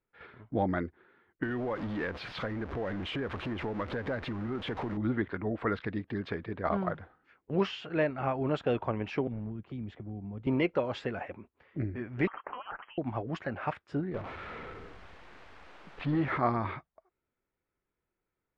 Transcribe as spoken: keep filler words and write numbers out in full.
hvor man øver i at træne på at analysere for kemiske våben, og der, der er de jo nødt til at kunne udvikle nogen, for ellers skal de ikke deltage i det der arbejde. Mm. Rusland har underskrevet konventionen mod kemiske våben, og de nægter også selv at have dem. Mm. Hvilke våben har Rusland haft tidligere? De har